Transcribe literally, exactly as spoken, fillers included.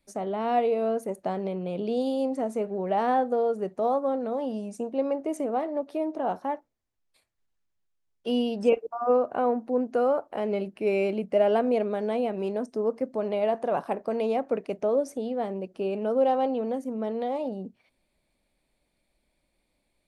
salarios, están en el I M S S, asegurados, de todo, ¿no? Y simplemente se van, no quieren trabajar. Y llegó a un punto en el que literal a mi hermana y a mí nos tuvo que poner a trabajar con ella porque todos se iban, de que no duraba ni una semana y